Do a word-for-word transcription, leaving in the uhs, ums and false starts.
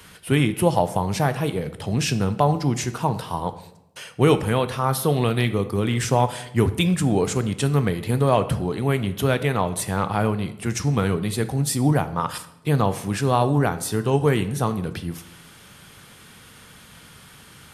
所以做好防晒，它也同时能帮助去抗糖。我有朋友他送了那个隔离霜，有叮嘱我说你真的每天都要涂，因为你坐在电脑前，还有你就出门有那些空气污染嘛，电脑辐射啊污染其实都会影响你的皮肤。